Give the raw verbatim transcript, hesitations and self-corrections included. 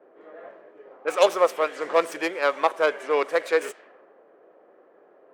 Das ist auch sowas von so ein Konsti-Ding. Er macht halt so Tech-Chases.